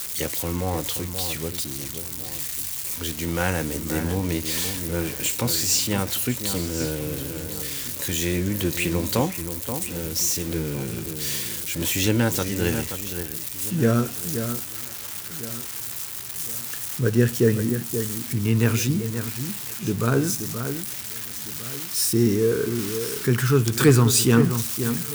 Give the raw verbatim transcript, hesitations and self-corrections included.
Il y a probablement un truc, tu vois, qui... J'ai du mal à mettre des mots, mais euh, je pense que s'il y a un truc qui me... que j'ai eu depuis longtemps, euh, c'est le... Je me suis jamais interdit de rêver. Il y a... Il y a... On va dire qu'il y a une, une énergie de base. C'est euh, quelque chose de très ancien.